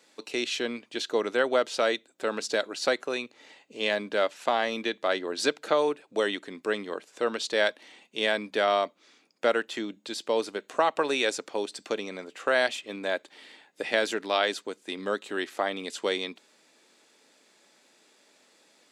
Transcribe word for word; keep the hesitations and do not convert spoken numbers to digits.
application, just go to their website, Thermostat Recycling, and uh, find it by your zip code where you can bring your thermostat, and uh, better to dispose of it properly as opposed to putting it in the trash, in that the hazard lies with the mercury finding its way into